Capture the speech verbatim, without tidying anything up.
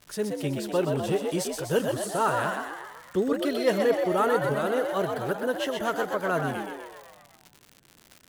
Kings पर मुझे इस कदर गुस्सा आया, टूर के लिए हमें पुराने धुराने और गलत नक्शे उठाकर पकड़ा दिए।